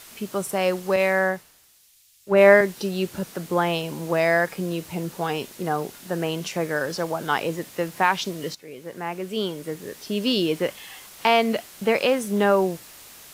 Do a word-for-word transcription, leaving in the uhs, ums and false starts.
people say, where where do you put the blame? Where can you pinpoint, you know, the main triggers or whatnot? Is it the fashion industry? Is it magazines? Is it T V? Is it... And there is no